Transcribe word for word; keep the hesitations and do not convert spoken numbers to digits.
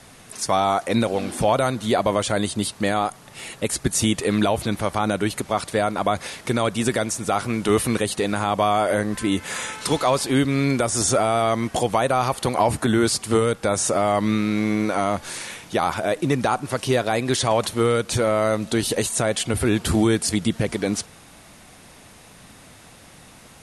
zwar Änderungen fordern, die aber wahrscheinlich nicht mehr explizit im laufenden Verfahren da durchgebracht werden, aber genau diese ganzen Sachen dürfen Rechteinhaber irgendwie Druck ausüben, dass es ähm, Providerhaftung aufgelöst wird, dass ähm, äh, ja, in den Datenverkehr reingeschaut wird äh, durch Echtzeitschnüffeltools wie die Packet Inspection